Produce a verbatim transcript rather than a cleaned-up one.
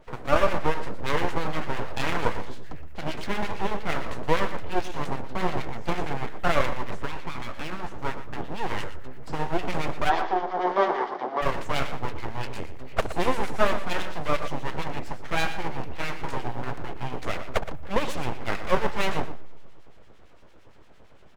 develop versus those vulnerable animals to determine the impact of verification of employment and building the code with the same kind of animals work per year so that we can then back into the numbers and know exactly what you're making. So this is called cash deductions are going to be subtracted and calculated monthly income. Commission income over time